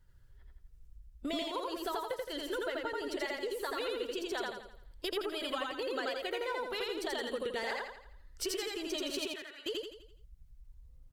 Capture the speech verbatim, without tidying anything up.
మేము మీ soft skills ను పెంపొందించడానికి సమయం వెచ్చించాము. ఇప్పుడు మీరు వాటిని మరెక్కడైనా ఉపయోగించాలనుకుంటున్నారా? చిరెత్తించే విషయం